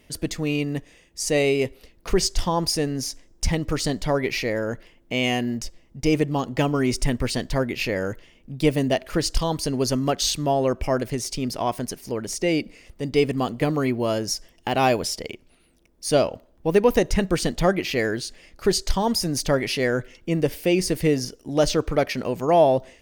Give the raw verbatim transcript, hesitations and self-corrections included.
between, say, Chris Thompson's ten percent target share and David Montgomery's ten percent target share, given that Chris Thompson was a much smaller part of his team's offense at Florida State than David Montgomery was at Iowa State. So, while they both had ten percent target shares, Chris Thompson's target share, in the face of his lesser production overall,